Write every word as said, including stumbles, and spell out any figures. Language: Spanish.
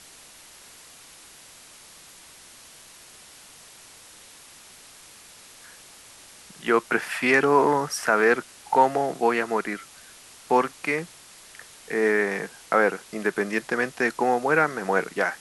Yo prefiero saber cómo voy a morir, porque, eh, a ver, independientemente de cómo muera, me muero, ya.